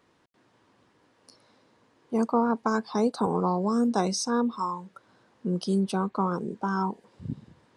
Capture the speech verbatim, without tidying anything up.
有個亞伯喺銅鑼灣第三行唔見左個銀包